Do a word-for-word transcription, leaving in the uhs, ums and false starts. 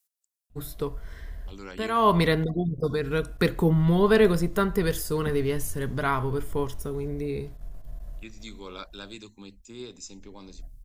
giusto. Allora io Però mi rendo conto per, per commuovere così tante persone devi essere bravo per forza, quindi... Io ti dico, la, la vedo come te, ad esempio, quando si